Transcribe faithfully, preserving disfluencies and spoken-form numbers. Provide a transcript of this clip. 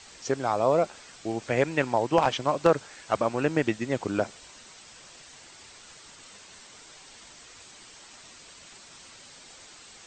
ارسم لي على ورق وفهمني الموضوع عشان اقدر ابقى ملم بالدنيا كلها.